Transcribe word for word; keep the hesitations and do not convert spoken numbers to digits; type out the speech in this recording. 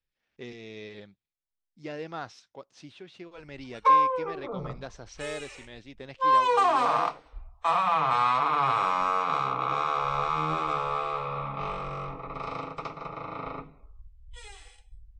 Eh, y además, si yo llego a Almería, ¿qué, qué me recomendás hacer? Si me decís, tenés que ir a un lugar...